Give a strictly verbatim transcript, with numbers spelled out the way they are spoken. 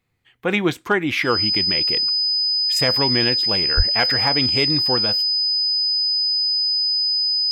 but he was pretty sure he could make it. Several minutes later, after having hidden for the